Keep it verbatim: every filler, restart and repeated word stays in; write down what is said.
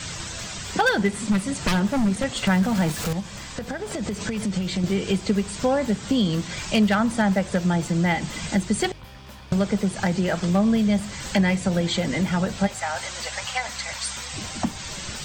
Hello, this is Missus Brown from Research Triangle High School. The purpose of this presentation is to explore the theme in John Steinbeck's Of Mice and Men, and specifically look at this idea of loneliness and isolation and how it plays out in the different characters.